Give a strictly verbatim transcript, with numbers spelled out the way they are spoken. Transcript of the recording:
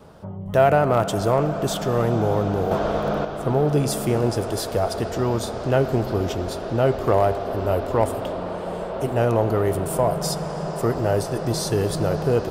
Dada marches on, destroying more and more. From all these feelings of disgust, it draws no conclusions, no pride and no profit. It no longer even fights, for it knows that this serves no purpose.